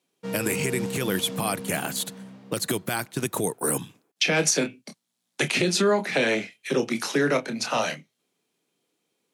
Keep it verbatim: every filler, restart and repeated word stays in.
and the Hidden Killers podcast. Let's go back to the courtroom. Chad said, the kids are okay. It'll be cleared up in time.